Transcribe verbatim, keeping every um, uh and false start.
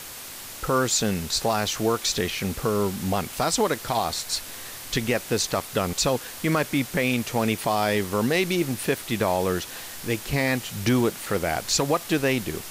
person slash workstation per month. That's what it costs to get this stuff done. So you might be paying twenty-five dollars or maybe even fifty dollars. They can't do it for that. So what do they do?